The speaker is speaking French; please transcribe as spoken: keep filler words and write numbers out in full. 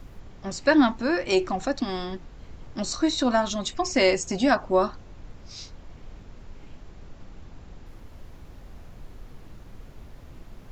on se perd un peu et qu'en fait on, on se rue sur l'argent. Tu penses que c'est- c'était dû à quoi?